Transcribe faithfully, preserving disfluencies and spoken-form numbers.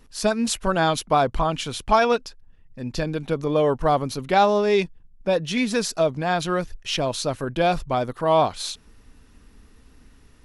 Sentence pronounced by Pontius Pilate, intendant of the lower province of Galilee, that Jesus of Nazareth shall suffer death by the cross.